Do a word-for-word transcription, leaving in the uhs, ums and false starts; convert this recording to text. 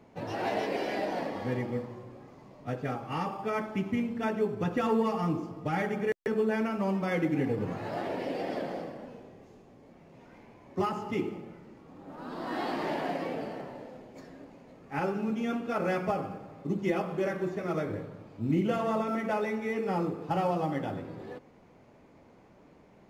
Very good. अच्छा, आपका tiffin का जो बचा हुआ अंश बायोडिग्रेडेबल है ना नॉन बायोडिग्रेडेबल? प्लास्टिक, एल्युमिनियम का रैपर। रुकिए, अब मेरा क्वेश्चन अलग है, नीला वाला में डालेंगे ना हरा वाला में डालेंगे?